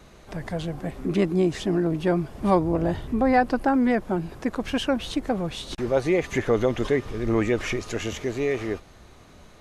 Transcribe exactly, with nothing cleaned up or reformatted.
Taka, żeby biedniejszym ludziom w ogóle, bo ja to tam, wie pan, tylko przyszłam z ciekawości. Chyba zjeść przychodzą tutaj ludzie, troszeczkę zjeść.